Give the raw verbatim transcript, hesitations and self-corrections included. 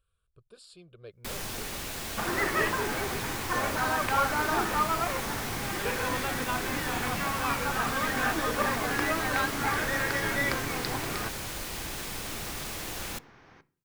But this seemed to make no sense.